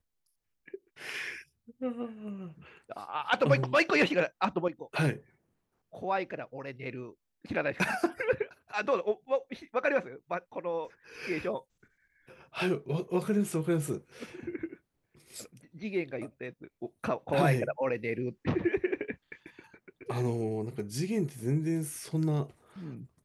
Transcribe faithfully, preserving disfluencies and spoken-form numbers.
あ, あともう一個、もう一個言うしかない。あともう一個。はい。怖いから俺寝る。知らないですか？あ、どうぞ。わ、わかります、ま、このシチュエーション。はい、わ、わかります、わかります。次元が言ったやつ、か怖いから俺寝るって。はい、あのー、なんか次元って全然そんな、うん